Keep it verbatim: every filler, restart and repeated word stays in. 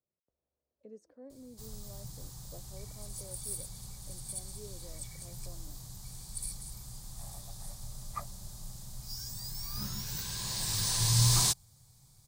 It is currently being licensed by Helicon Therapeutics in San Diego, California.